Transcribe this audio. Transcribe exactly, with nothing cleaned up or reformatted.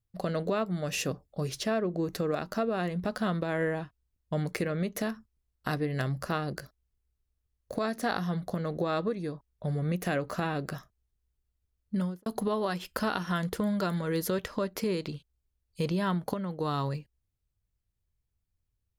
mukono gwa bumosho ohikye aha ruguuto rwa Kabale mpaka Mbarara omu kilomita abiri na mukaaga. Kwata aha mukono gwa buryo omu mita rukaaga. Nooza kuba wahika aha Ntungamo Resort Hotel eri aha mukono gwawe.